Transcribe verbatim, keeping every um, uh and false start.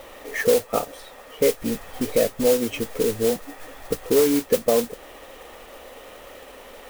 the show house. Happy he had mortgage approval, but worried about